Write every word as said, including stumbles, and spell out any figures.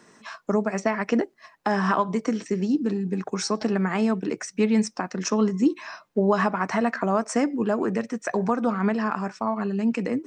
ربع ساعة كده، هابديت السي في بالكورسات اللي معايا وبالاكسبيرينس بتاعت الشغل دي، وهبعتها لك على واتساب. ولو قدرت تس... وبرضه هعملها هرفعه على لينكد ان